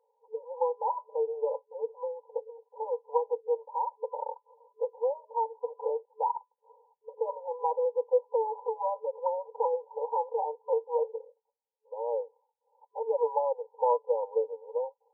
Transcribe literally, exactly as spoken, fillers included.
Even more fascinating that it means that these kids wasn't impossible. The kid comes from great stock. The Birmingham mother is a sister who wasn't wearing clothes her hometown first residence. Nice. I never mind the small town living, you know?